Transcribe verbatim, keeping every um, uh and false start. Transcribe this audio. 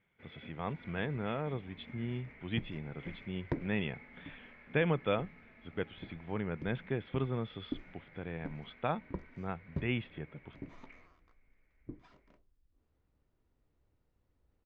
С Иван сме на различни позиции, на различни мнения. Темата, за която ще си говорим днес, е свързана с повторяемостта на действията.